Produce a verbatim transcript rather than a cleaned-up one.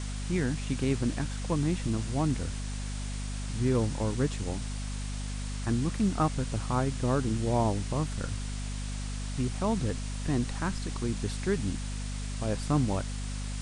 Here she gave an exclamation of wonder, real or ritual, and looking up at the high garden wall above her, beheld it fantastically bestridden by a somewhat